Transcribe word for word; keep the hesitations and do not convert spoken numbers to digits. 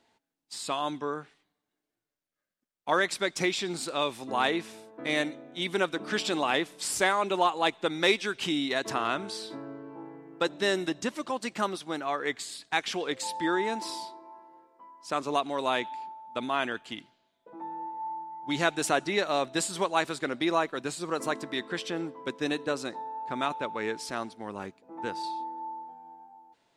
somber. Our expectations of life and even of the Christian life sound a lot like the major key at times, but then the difficulty comes when our ex- actual experience sounds a lot more like the minor key. We have this idea of this is what life is going to be like, or this is what it's like to be a Christian, but then it doesn't come out that way. It sounds more like this.